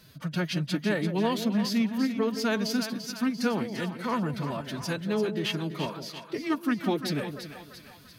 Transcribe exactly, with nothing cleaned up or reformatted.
Protection today will also receive free roadside assistance, free towing, and car rental options at no additional cost. Get your free quote today.